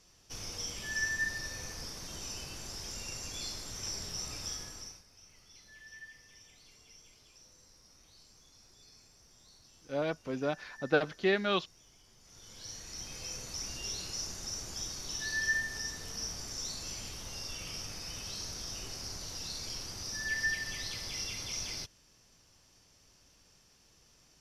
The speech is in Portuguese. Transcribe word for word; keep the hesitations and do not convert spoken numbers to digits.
É, pois é. Até porque meus...